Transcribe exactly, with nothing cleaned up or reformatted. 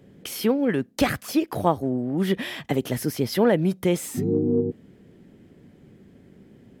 Le quartier Croix-Rouge avec l'association La Mutesse.